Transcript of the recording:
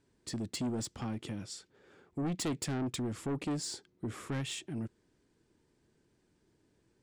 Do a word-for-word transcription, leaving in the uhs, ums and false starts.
to the T-West Podcast, where we take time to refocus, refresh, and re-